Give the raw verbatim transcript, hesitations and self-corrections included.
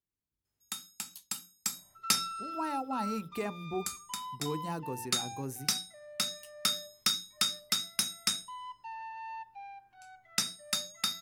Nwa ya nwaanyị nke mbụ bụ onye a gọziri agọzi.